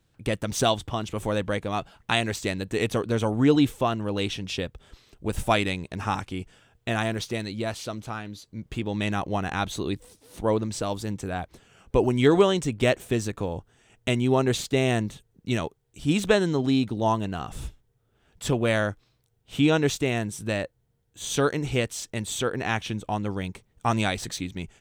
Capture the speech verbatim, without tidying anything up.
get themselves punched before they break them up. I understand that it's a, there's a really fun relationship with fighting and hockey, and I understand that, yes, sometimes people may not want to absolutely throw themselves into that. But when you're willing to get physical and you understand, you know, he's been in the league long enough to where he understands that certain hits and certain actions on the rink, on the ice, excuse me,